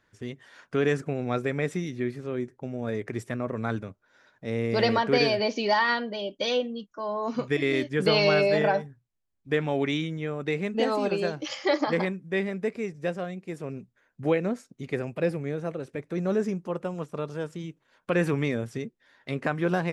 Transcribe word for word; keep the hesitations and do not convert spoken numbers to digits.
¿sí? Tú eres como más de Messi y yo sí soy como de Cristiano Ronaldo. Tú eres Eh, más tú de, eres de Zidane, de técnico, de, yo soy más de, Ra- de, de Mourinho, de gente de así, o Mourinho. sea, de, gen- de gente que ya saben que son buenos y que son presumidos al respecto y no les importa mostrarse así presumidos, ¿sí? En cambio, la